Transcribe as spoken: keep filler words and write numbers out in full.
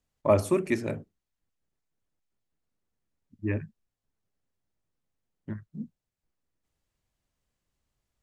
O al sur quizás. Ya. Ujú.